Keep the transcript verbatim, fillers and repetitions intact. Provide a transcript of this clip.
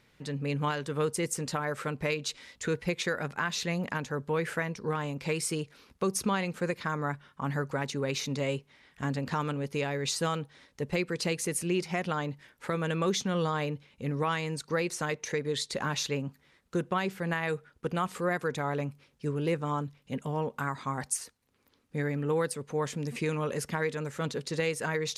Meanwhile, devotes its entire front page to a picture of Aisling and her boyfriend Ryan Casey, both smiling for the camera on her graduation day. And in common with the Irish Sun, the paper takes its lead headline from an emotional line in Ryan's graveside tribute to Aisling. "Goodbye for now, but not forever, darling. You will live on in all our hearts." Miriam Lord's report from the funeral is carried on the front of today's Irish